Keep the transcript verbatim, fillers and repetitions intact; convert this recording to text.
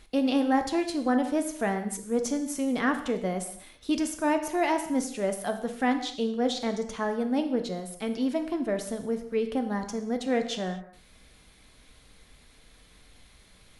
In a letter to one of his friends, written soon after this, he describes her as mistress of the French, English, and Italian languages, and even conversant with Greek and Latin literature.